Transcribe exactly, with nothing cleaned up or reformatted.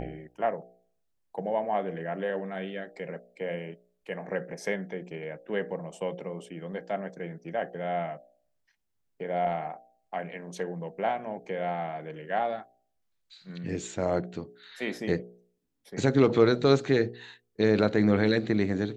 Eh, claro, ¿cómo vamos a delegarle a una I A que, que, que nos represente, que actúe por nosotros? ¿Y dónde está nuestra identidad? ¿Queda, queda en un segundo plano? ¿Queda delegada? Mm. Exacto. Sí, sí. Eh, sí. Exacto, lo peor de todo es que eh, la tecnología y la inteligencia